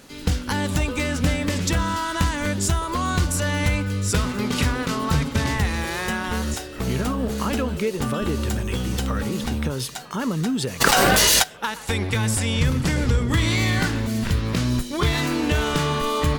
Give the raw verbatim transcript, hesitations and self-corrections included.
I think his name is John. I heard someone say something kind of like that. You know, I don't get invited to many of these parties because I'm a news anchor. I think I see him through the rear window.